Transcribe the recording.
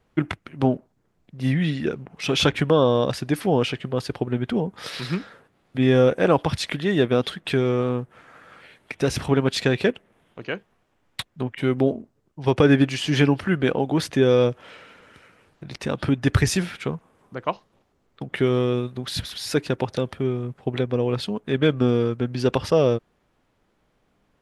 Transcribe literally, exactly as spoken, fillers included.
Le- Bon, il y a eu- il y a- bon, cha- chaque humain a ses défauts, hein, chaque humain a ses problèmes et tout, hein. Mhm. Mais euh, elle en particulier, il y avait un truc euh, qui était assez problématique avec elle. Ok. Donc euh, bon, on va pas dévier du sujet non plus, mais en gros c'était, euh, elle était un peu dépressive, tu vois. D'accord. Donc euh, donc c'est c'est ça qui a apporté un peu euh, problème à la relation. Et même, euh, même mis à part ça, euh,